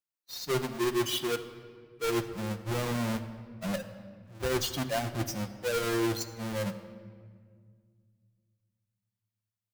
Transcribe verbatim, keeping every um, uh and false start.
city leadership, both in growing uh, both student athletes and players, and